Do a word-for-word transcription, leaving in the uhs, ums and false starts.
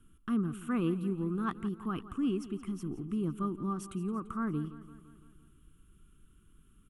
I'm afraid you will not be quite pleased because it will be a vote lost to your party.